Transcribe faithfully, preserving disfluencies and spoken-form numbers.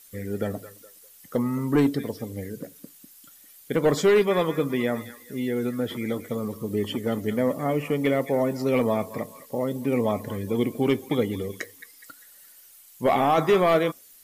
എഴുതണം. കംപ്ലീറ്റ് പ്രസംഗം എഴുതാം. പിന്നെ കുറച്ച് കഴിയുമ്പോൾ നമുക്ക് എന്ത് ചെയ്യാം, ഈ എഴുതുന്ന ശീലമൊക്കെ നമുക്ക് ഉപേക്ഷിക്കാം. പിന്നെ ആവശ്യമെങ്കിൽ ആ പോയിന്റ്സുകൾ മാത്രം പോയിന്റുകൾ മാത്രം എഴുതുക, ഒരു കുറിപ്പ് കയ്യിൽ വെക്കുക. അപ്പൊ ആദ്യം ആദ്യം